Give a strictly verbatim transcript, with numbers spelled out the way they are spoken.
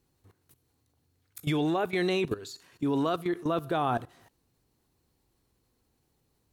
You will love your neighbors. You will love your love God.